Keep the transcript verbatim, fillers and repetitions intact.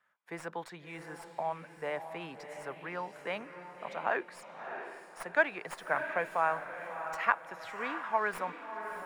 visible to users on their feed. This is a real thing, not a hoax. So go to your Instagram profile, tap the three horizontal